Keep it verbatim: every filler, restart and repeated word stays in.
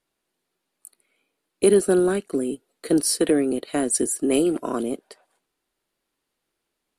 It is unlikely, considering it has his name on it.